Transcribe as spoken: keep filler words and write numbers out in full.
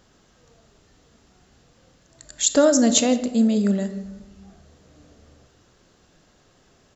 что означает имя юля